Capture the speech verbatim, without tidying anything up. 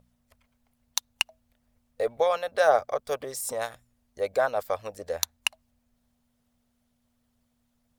Ebo ne da otodo sia ye Ghana fa hodida.